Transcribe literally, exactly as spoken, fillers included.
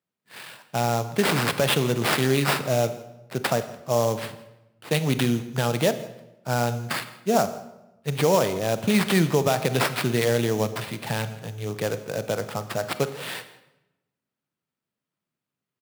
Uh, this is a special little series, uh, the type of thing we do now and again. And yeah, enjoy. Uh, please do go back and listen to the earlier ones if you can, and you'll get a, a better context. But